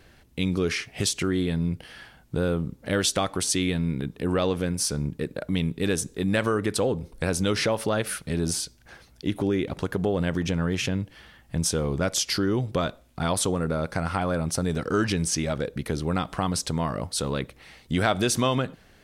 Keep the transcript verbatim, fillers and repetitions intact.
English history and the aristocracy and irrelevance. And it, I mean, it is, it never gets old. It has no shelf life. It is equally applicable in every generation. And so that's true. But I also wanted to kind of highlight on Sunday the urgency of it, because we're not promised tomorrow. So like, you have this moment,